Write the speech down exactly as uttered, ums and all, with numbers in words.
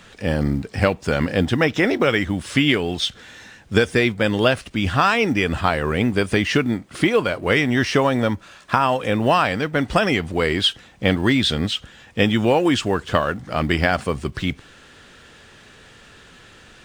and help them, and to make anybody who feels that they've been left behind in hiring, that they shouldn't feel that way, and you're showing them how and why. And there have been plenty of ways and reasons, and you've always worked hard on behalf of the people